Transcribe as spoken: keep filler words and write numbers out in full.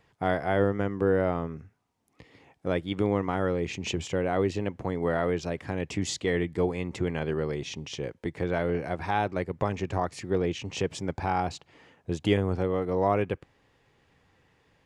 I, I remember, um, like, even when my relationship started, I was in a point where I was, like, kind of too scared to go into another relationship because I was, I've had, like, a bunch of toxic relationships in the past. I was dealing with, like, a lot of depression.